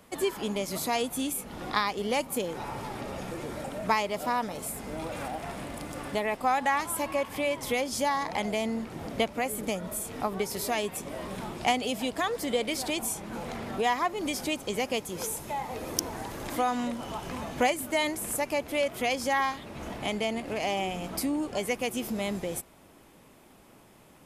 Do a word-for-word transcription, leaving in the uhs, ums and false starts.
In the societies are elected by the farmers. The recorder, secretary, treasurer, and then the president of the society. And if you come to the district, we are having district executives from president, secretary, treasurer, and then uh, two executive members.